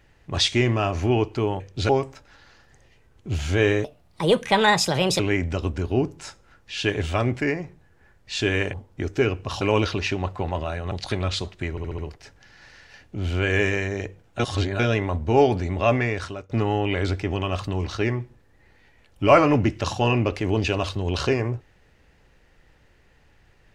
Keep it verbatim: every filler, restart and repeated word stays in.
משקיעים אהבו אותו, והיו כמה שלבים של הידרדרות שהבנתי שיותר פחות לא הולך לשום מקום הרעיון, אנחנו צריכים לעשות פעילות. ואנחנו עם הבורד, עם רמי, החלטנו לאיזה כיוון אנחנו הולכים. לא היה לנו ביטחון בכיוון שאנחנו הולכים,